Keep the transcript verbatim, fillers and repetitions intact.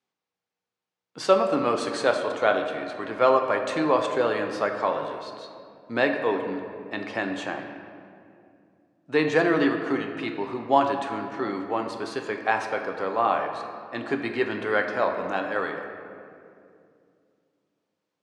Some of the most successful strategies were developed by two Australian psychologists, Meg Oden and Ken Chang. They generally recruited people who wanted to improve one specific aspect of their lives and could be given direct help in that area.